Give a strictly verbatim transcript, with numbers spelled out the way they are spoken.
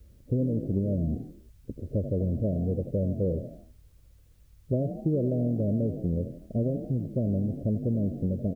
Turning to the end, the professor went on with a firm voice. Whilst you are lying there making it, I want to examine the confirmation of that